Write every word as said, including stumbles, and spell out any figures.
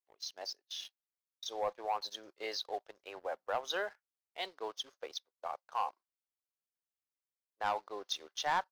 voice message. So what we want to do is open a web browser and go to facebook dot com. Now go to your chat